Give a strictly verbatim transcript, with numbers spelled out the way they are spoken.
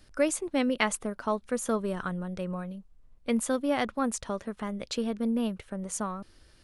Grace and Mammy Esther called for Sylvia on Monday morning, and Sylvia at once told her fan that she had been named from the song.